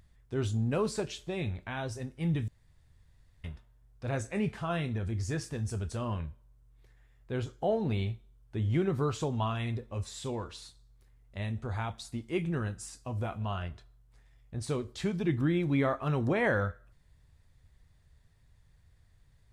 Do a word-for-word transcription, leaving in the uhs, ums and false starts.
There's no such thing as an individual that has any kind of existence of its own. There's only the universal mind of Source, and perhaps the ignorance of that mind. And so to the degree we are unaware